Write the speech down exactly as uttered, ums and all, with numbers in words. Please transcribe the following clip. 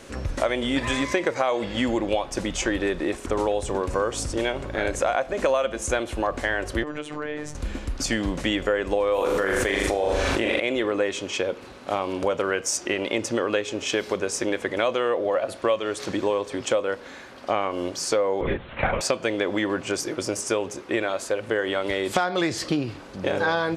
I mean, you, you think of how you would want to be treated if the roles were reversed, you know? And it's, I think a lot of it stems from our parents. We were just raised to be very loyal and very faithful in any relationship, um, whether it's in intimate relationship with a significant other or as brothers to be loyal to each other. Um, so it's kind of something that we were just, it was instilled in us at a very young age. Family is key. Yeah. And